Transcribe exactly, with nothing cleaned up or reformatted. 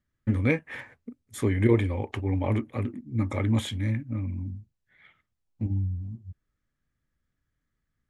のね、そういう料理のところもある、ある、なんかありますしね。うん。うん。